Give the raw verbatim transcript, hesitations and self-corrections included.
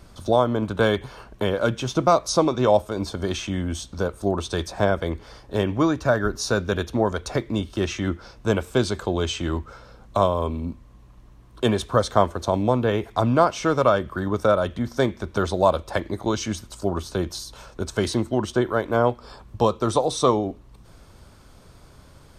Flyman today, uh, just about some of the offensive issues that Florida State's having. And Willie Taggart said that it's more of a technique issue than a physical issue um, in his press conference on Monday. I'm not sure that I agree with that. I do think that there's a lot of technical issues that Florida State's that's facing Florida State right now, but there's also